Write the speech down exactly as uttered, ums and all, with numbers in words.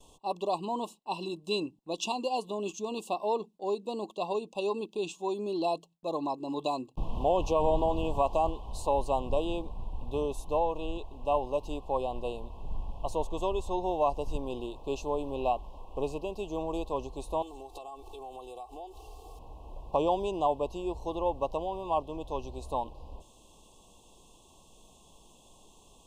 عبدالرحمانوف اهلی‌الدین و چندی از دانشجویان فعال اوید به نکته‌های پیام پیشوای ملت برآمد نمودند. ما جوانان وطن سازنده دوستدار دولت پاینده ایم. اساسگزار صلح و وحدت ملی، پیشوای ملت، پرزیدنت جمهوری تاجیکستان محترم امامعلی رحمان پیام نوبتی خود را به تمام مردم تاجیکستان